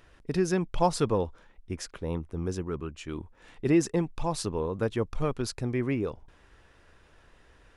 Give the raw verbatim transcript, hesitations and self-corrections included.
"It is impossible," exclaimed the miserable Jew. "It is impossible that your purpose can be real."